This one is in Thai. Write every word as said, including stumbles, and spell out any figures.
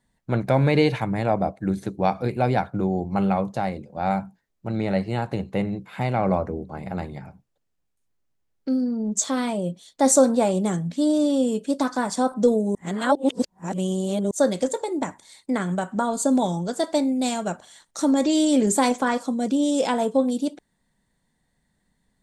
มันก็ไม่ได้ทำให้เราแบบรู้สึกว่าเอ้ยเราอยากดูมันเร้าใจหรือว่ามันมีอะไรที่น่าตื่นเต้นให้เรารอดูไหมอะไรอย่างเงี้ยครับอืมใช่แต่ส่วนใหญ่หนังที่พี่ตักอะชอบดูนะแล้วเมนูส่วนใหญ่ก็จะเป็นแบบหนังแบบเบาสมองก็จะเป็นแนวแบบคอมเมดี้หรือไซไฟคอมเมดี้อะไรพวกนี้ที่